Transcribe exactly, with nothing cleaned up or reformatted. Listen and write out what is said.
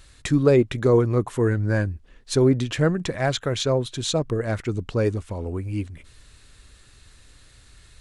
Too late to go and look for him then, so we determined to ask ourselves to supper after the play the following evening.